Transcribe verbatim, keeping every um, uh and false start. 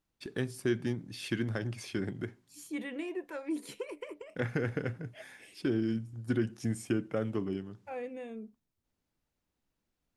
En sevdiğin şirin hangisi şirindi? Şirine'ydi tabii ki. Şey, direkt cinsiyetten dolayı mı? Aynen.